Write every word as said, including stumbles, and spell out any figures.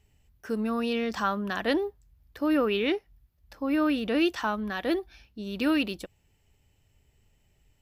금요일 다음 날은 토요일, 토요일의 다음 날은 일요일이죠.